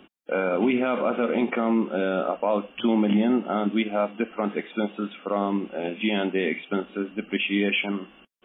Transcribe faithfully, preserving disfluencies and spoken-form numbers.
Uh, we have other income uh, about two million, and we have different expenses from uh, G and A expenses, depreciation,